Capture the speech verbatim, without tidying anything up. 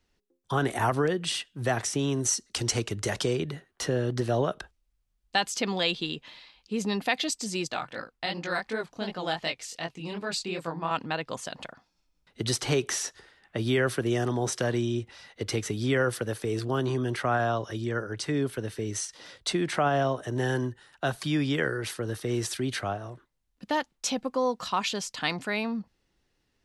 On average, vaccines can take a decade to develop. That's Tim Leahy. He's an infectious disease doctor and director of clinical ethics at the University of Vermont Medical Center. It just takes a year for the animal study. It takes a year for the phase one human trial, a year or two for the phase two trial, and then a few years for the phase three trial. But that typical cautious timeframe,